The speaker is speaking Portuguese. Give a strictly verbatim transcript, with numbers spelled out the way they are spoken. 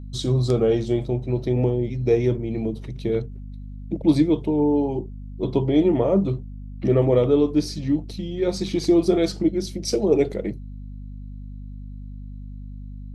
Senhor dos Anéis, ou então que não tem uma ideia mínima do que que é. Inclusive, eu tô, eu tô bem animado. Minha namorada, ela decidiu que ia assistir Senhor dos Anéis comigo esse fim de semana, cara.